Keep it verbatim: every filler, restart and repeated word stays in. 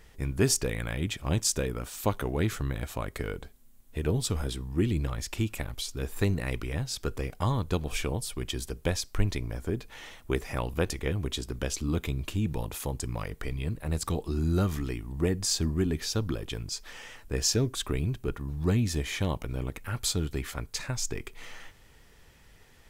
In this day and age, I'd stay the fuck away from it if I could. It also has really nice keycaps. They're thin A B S, but they are double shots, which is the best printing method, with Helvetica, which is the best looking keyboard font in my opinion, and it's got lovely red Cyrillic sublegends. They're silk screened, but razor sharp, and they're like absolutely fantastic.